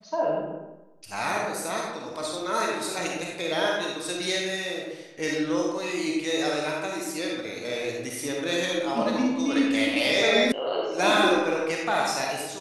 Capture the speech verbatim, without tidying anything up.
¿sabes? Claro, exacto, no pasó nada, entonces la gente esperando, entonces viene el loco y, y que adelanta diciembre, eh, diciembre es el- ahora en octubre, ¿qué? Claro, pero ¿qué pasa? Esas